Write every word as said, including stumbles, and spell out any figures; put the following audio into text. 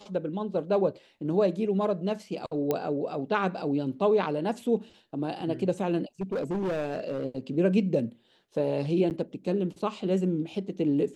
واحده بالمنظر دوت ان هو يجي له مرض نفسي او او او تعب او ينطوي على نفسه، اما انا كده فعلا اذيته اذيه كبيره جدا. فهي انت بتتكلم صح، لازم حته